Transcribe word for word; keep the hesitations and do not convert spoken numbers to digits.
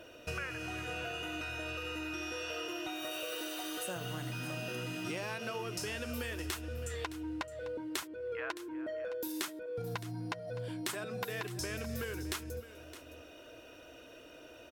Yeah, I know it's been a minute. Yeah, yeah, yeah. Tell them that it's been a minute.